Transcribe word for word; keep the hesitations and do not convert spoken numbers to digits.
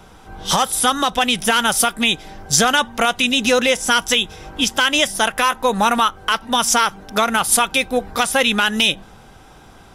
हदसम्म पनि जान सक्ने जनप्रतिनिधिहरूले साँच्चै स्थानीय सरकारको मर्म आत्मसात गर्न सकेको कसरी मान्ने?